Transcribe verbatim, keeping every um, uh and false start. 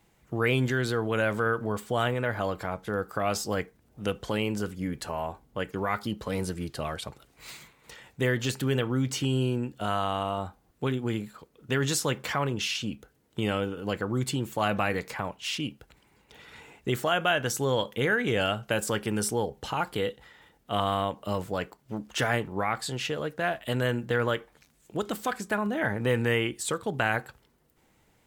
Rangers or whatever were flying in their helicopter across like the plains of Utah, like the Rocky Plains of Utah or something. They're just doing the routine. Uh, what do you, what do you call, they were just like counting sheep, you know, like a routine flyby to count sheep. They fly by this little area that's like in this little pocket uh, of like giant rocks and shit like that. And then they're like, what the fuck is down there? And then they circle back